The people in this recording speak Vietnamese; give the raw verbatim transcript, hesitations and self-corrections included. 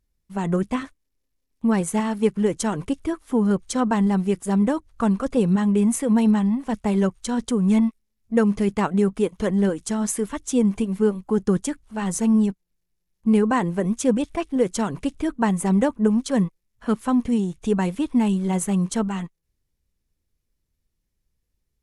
và đối tác. Ngoài ra, việc lựa chọn kích thước phù hợp cho bàn làm việc giám đốc còn có thể mang đến sự may mắn và tài lộc cho chủ nhân, đồng thời tạo điều kiện thuận lợi cho sự phát triển thịnh vượng của tổ chức và doanh nghiệp. Nếu bạn vẫn chưa biết cách lựa chọn kích thước bàn giám đốc đúng chuẩn, hợp phong thủy thì bài viết này là dành cho bạn.